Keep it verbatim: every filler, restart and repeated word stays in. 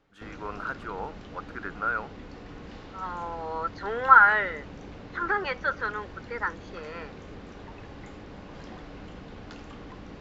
하죠. 어떻게 됐나요? 어, 정말 황당했죠. 저는 그때 당시에.